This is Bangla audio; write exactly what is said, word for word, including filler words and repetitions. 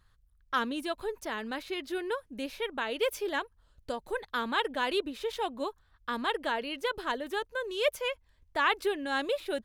আমি যখন চার মাসের জন্য দেশের বাইরে ছিলাম তখন আমার গাড়ি বিশেষজ্ঞ আমার গাড়ির যা ভালো যত্ন নিয়েছে তার জন্য আমি সত্যিই কৃতজ্ঞ।